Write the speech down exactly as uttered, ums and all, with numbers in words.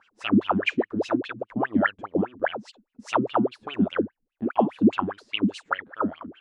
Sometimes she presented the poignard to one breast, sometimes to another, and oftentimes seemed to strike her out.